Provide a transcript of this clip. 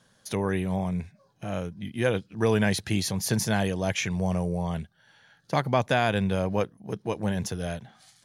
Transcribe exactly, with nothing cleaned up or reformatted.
story on uh, – you had a really nice piece on Cincinnati Election one oh one. Talk about that and uh, what, what what went into that.